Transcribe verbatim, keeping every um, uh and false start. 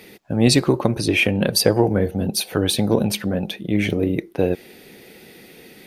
A musical composition of several movements for a single instrument, usually the